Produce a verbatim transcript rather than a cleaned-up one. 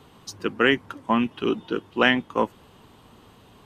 The brick onto the plank of